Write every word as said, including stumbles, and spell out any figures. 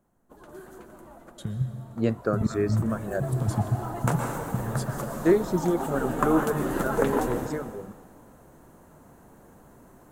Sí. Y entonces, una, imagínate. Sí, sí, sí, como en un club, en una televisión.